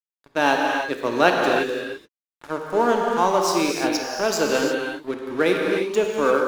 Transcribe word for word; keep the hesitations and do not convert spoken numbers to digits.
that, if elected, her foreign policy as president would greatly differ